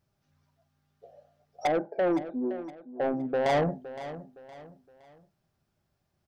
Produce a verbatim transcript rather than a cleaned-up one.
I told you, homeboy.